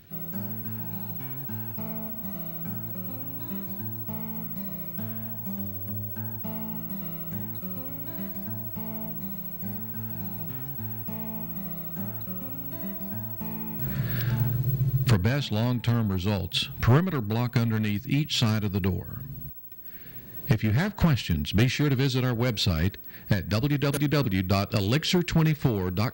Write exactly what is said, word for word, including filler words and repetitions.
For best long-term results, perimeter block underneath each side of the door. If you have questions, be sure to visit our website at w w w dot elixir twenty-four dot